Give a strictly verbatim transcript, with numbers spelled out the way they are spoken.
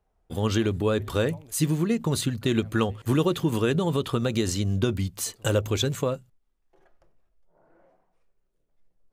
Ranger le bois est prêt. Si vous voulez consulter le plan, vous le retrouverez dans votre magazine d'Hobbit. À la prochaine fois.